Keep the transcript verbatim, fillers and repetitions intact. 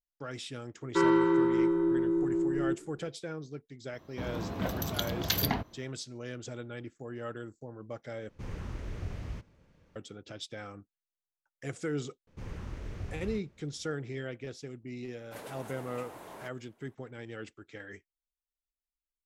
Bryce Young, twenty-seven of thirty-eight, three hundred forty-four yards, four touchdowns, looked exactly as advertised. Jameson Williams had a ninety-four yarder, the former Buckeye, yards and a touchdown. If there's any concern here, I guess it would be uh, Alabama averaging three point nine yards per carry.